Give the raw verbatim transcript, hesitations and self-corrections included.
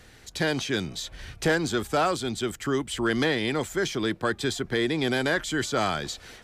Tensions. Tens of thousands of troops remain officially participating in an exercise.